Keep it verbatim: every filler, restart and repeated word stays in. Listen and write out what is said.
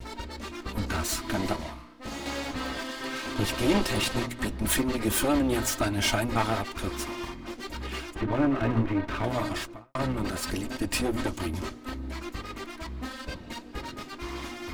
Und das kann dauern. Durch Gentechnik bieten findige Firmen jetzt eine scheinbare Abkürzung. Sie wollen einem die Trauer ersparen und das geliebte Tier wiederbringen.